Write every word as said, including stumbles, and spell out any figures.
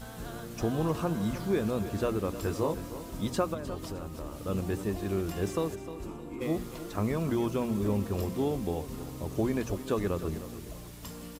조문을 한 이후에는 기자들 앞에서 이 차 가해는 없어야 한다라는 메시지를 냈었고, 장영 류호정 의원 경우도 뭐 고인의 족적이라든지